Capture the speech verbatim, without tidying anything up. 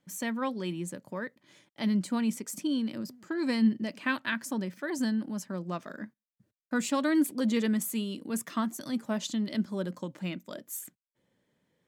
several ladies at court, and in twenty sixteen, it was proven that Count Axel de Fersen was her lover. Her children's legitimacy was constantly questioned in political pamphlets.